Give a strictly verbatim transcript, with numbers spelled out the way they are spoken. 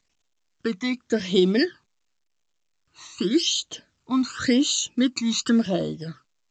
Bedeckt der Himmel, fest und frisch mit lichtem Regen.